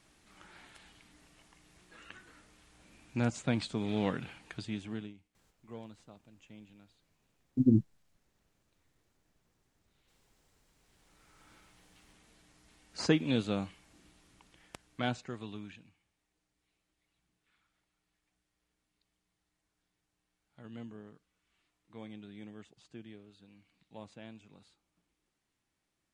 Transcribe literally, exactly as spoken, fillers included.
And that's thanks to the Lord, because He's really growing us up and changing us. Mm-hmm. Satan is a master of illusion. I remember going into the Universal Studios in Los Angeles